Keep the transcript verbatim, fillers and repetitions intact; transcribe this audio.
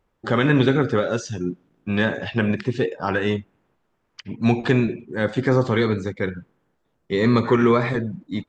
وكمان المذاكرة تبقى أسهل. إن إحنا بنتفق على إيه؟ ممكن آه، في كذا طريقة بنذاكرها. يا إما كل واحد